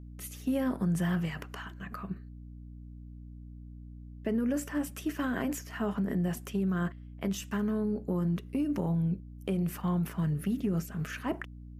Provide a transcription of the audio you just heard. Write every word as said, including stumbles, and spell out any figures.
Jetzt hier unser Werbepartner kommen. Wenn du Lust hast, tiefer einzutauchen in das Thema Entspannung und Übung in Form von Videos am Schreibtisch